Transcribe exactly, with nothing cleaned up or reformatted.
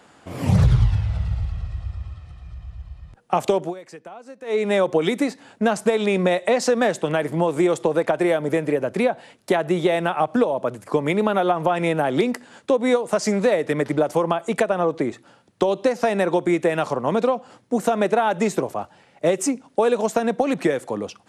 Αυτό που εξετάζεται είναι ο πολίτης να στέλνει με ες εμ ες τον αριθμό δύο στο ένα τρία μηδέν τρία τρία και αντί για ένα απλό απαντητικό μήνυμα να λαμβάνει ένα link το οποίο θα συνδέεται με την πλατφόρμα ή καταναλωτής. Τότε θα ενεργοποιείται ένα χρονόμετρο που θα μετρά αντίστροφα. Έτσι, ο έλεγχος θα είναι πολύ πιο εύκολος.